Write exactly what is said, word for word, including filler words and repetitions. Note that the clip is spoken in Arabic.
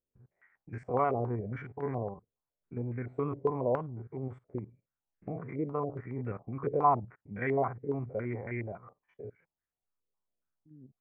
السواقة العادية مش الفورمولا واحد، لأن دركسيون الفورمولا واحد بيكون مستطيل. ممكن تجيب ده ممكن تجيب ده، ممكن تلعب بأي واحد فيهم في أي أي لعبة.